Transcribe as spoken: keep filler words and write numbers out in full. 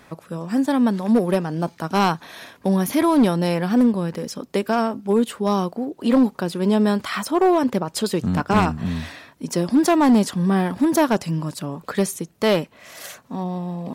고요. 한 사람만 너무 오래 만났다가 뭔가 새로운 연애를 하는 거에 대해서 내가 뭘 좋아하고 이런 것까지, 왜냐면 다 서로한테 맞춰져 있다가 음, 음, 음. 이제 혼자만의 정말 혼자가 된 거죠. 그랬을 때 어,